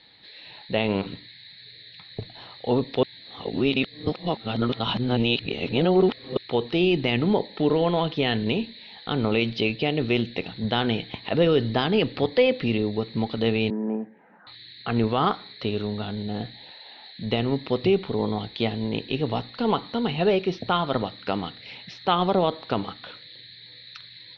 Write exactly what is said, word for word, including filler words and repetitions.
දැන් ඔය පොත් වීඩියෝ ගන්න ගන්නනේ කියන පොතේ දැනුම පුරවනවා කියන්නේ ආ නොලෙජ් එක කියන්නේ වෙල්ත් එක ධනය. හැබැයි ඔය ධනය පොතේ පිරෙව්වොත් මොකද වෙන්නේ? අනිවා තේරුම් ගන්න දැනුම පොතේ පුරවනවා කියන්නේ ඒක වත්කමක් තමයි. හැබැයි ඒක ස්ථාවර වත්කමක්. ස්ථාවර වත්කමක්.